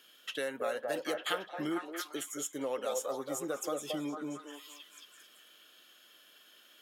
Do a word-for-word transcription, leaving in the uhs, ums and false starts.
stellen, weil wenn ihr Punk mögt, ist es genau das. Also die sind da zwanzig Minuten